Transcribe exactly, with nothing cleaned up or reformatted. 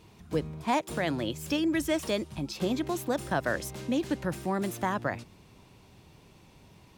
With pet-friendly, stain-resistant, and changeable slip covers made with performance fabric.